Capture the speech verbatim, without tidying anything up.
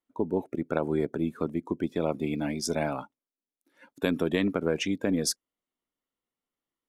ako Boh pripravuje príchod vykupiteľa v dejinách Izraela. V tento deň prvé čítanie z